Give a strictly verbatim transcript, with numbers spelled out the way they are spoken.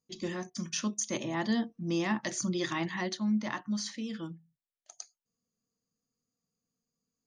gehört zum Schutz der Erde mehr als nur die Reinhaltung der Atmosphäre.